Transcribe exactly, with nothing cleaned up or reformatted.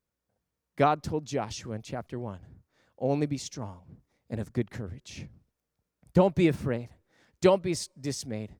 God told Joshua in chapter one, only be strong and of good courage. Don't be afraid. Don't be dismayed.